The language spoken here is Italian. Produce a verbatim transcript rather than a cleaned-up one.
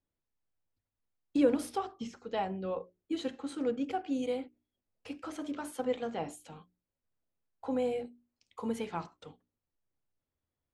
Io non sto discutendo, io cerco solo di capire che cosa ti passa per la testa, come, come sei fatto.